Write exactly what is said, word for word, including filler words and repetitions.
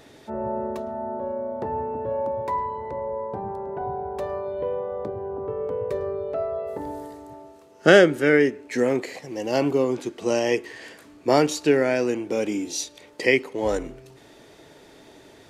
I am very drunk, and then I'm going to play Monster Island Buddies, Take One.